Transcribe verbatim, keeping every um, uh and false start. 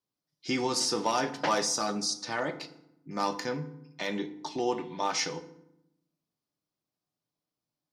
He was survived by sons Tarek, Malcolm, and Claude Marshall.